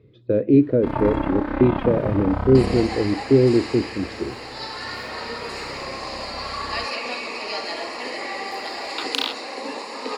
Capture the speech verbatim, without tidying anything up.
The EcoJet would feature an improvement in fuel efficiency.